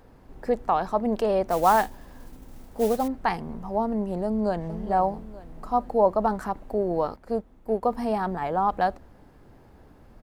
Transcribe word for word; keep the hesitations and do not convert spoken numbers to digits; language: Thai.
คือต่อให้เขาเป็นเกย์แต่ว่ากูก็ต้องแต่งเพราะว่ามันมีเรื่องเงินแล้วครอบครัวก็บังคับกูอ่ะคือกูก็พยายามหลายรอบแล้ว